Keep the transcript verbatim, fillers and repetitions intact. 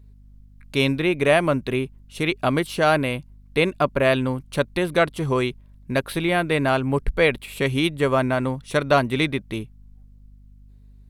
ਕੇਂਦਰੀ ਗ੍ਰਹਿ ਮੰਤਰੀ ਸ਼੍ਰੀ ਅਮਿਤ ਸ਼ਾਹ ਨੇ ਤਿੰਨ ਅਪ੍ਰੈਲ ਨੂੰ ਛੱਤੀਸਗੜ੍ਹ 'ਚ ਹੋਈ ਨਕਸਲੀਆਂ ਦੇ ਨਾਲ ਮੁੱਠਭੇੜ 'ਚ ਸ਼ਹੀਦ ਜਵਾਨਾਂ ਨੂੰ ਸ਼ਰਧਾਂਜਲੀ ਦਿੱਤੀ।